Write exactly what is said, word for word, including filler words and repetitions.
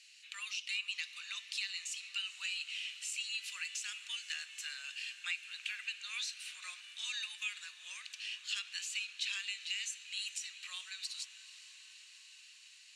approach them in a colloquial and simple way. See, for example, that uh, micro-entrepreneurs from all over the world have the same challenges, needs, and problems to